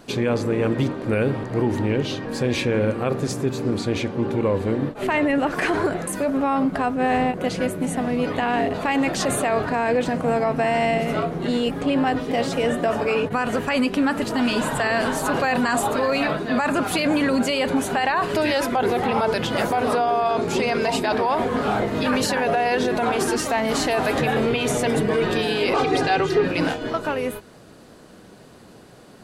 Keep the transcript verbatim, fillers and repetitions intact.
Przyjazny i ambitny również, w sensie artystycznym, w sensie kulturowym. Fajny lokal. Spróbowałam kawę, też jest niesamowita. Fajne krzesełka, różnokolorowe i klimat też jest dobry. Bardzo fajne, klimatyczne miejsce, super nastrój, bardzo przyjemni ludzie i atmosfera. Tu jest bardzo klimatycznie, bardzo przyjemne światło i mi się wydaje, że to miejsce stanie się takim miejscem zbiórki hipsterów Lublina. Lokal jest